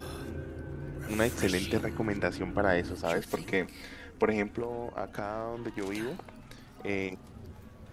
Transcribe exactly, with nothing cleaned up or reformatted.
una excelente recomendación para eso, ¿sabes? Porque, por ejemplo, acá donde yo vivo, eh,